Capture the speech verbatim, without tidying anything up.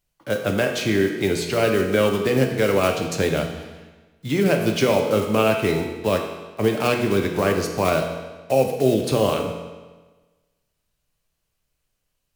a, a match here in Australia in Melbourne, then had to go to Argentina. You had the job of marking, like, I mean, arguably the greatest player of all time.